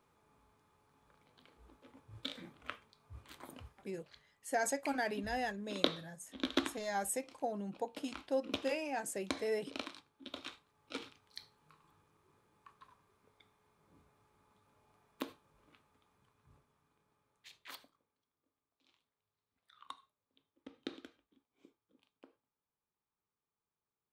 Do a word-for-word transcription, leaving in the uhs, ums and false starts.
Rápido. Se hace con harina de almendras. Se hace con un poquito de aceite de